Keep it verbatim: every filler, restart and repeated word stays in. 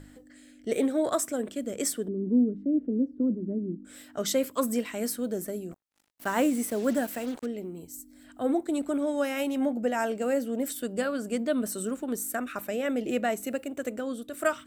لأن هو أصلا كده أسود من جوه، شايف الناس سودة زيه، أو شايف قصدي الحياة سودة زيه، فعايز يسودها في عين كل الناس. أو ممكن يكون هو يعني مقبل على الجواز ونفسه يتجوز جدا بس ظروفه مش سامحة، فيعمل إيه بقى؟ يسيبك أنت تتجوز وتفرح؟